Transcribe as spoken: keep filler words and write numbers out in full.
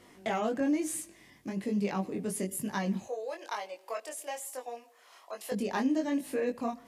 Ärgernis, man könnte auch übersetzen ein Hohn, eine Gotteslästerung. Und für die anderen Völker